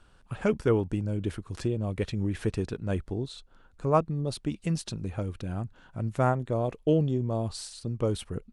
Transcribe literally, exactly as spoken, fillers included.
I hope there will be no difficulty in our getting refitted at Naples. Culloden must be instantly hove down, and Vanguard all new masts and bowsprit.